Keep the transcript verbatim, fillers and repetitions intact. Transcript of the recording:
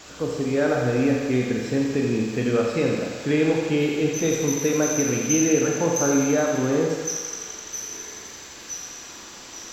consideradas las medidas que presenta el Ministerio de Hacienda. Creemos que este es un tema que requiere responsabilidad, prudencia